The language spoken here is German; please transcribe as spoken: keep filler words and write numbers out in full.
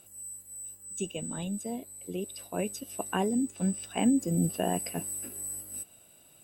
Die Gemeinde lebt heute vor allem von Fremdenverkehr.